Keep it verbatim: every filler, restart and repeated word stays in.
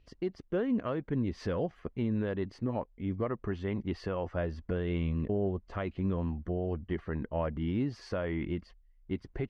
it's being open yourself in that it's not, you've got to present yourself as being or taking on board different ideas. So it's it's pitching